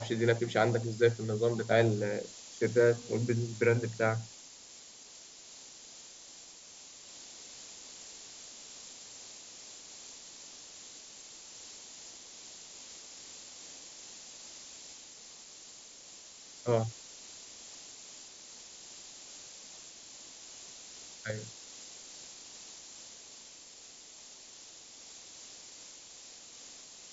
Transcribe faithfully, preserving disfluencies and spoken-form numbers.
الدنيا بتمشي عندك ازاي في النظام بتاع التيشيرتات والبيزنس براند بتاعك. اه ايوه